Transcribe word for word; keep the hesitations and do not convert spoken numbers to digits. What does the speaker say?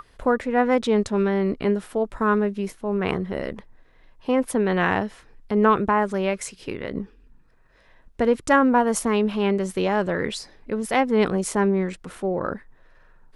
Portrait of a gentleman in the full prime of youthful manhood, handsome enough, and not badly executed. But if done by the same hand as the others, it was evidently some years before.